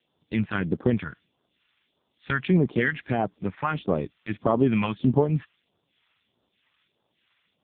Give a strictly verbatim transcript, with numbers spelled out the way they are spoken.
inside the printer. Searching the carriage path with a flashlight is probably the most important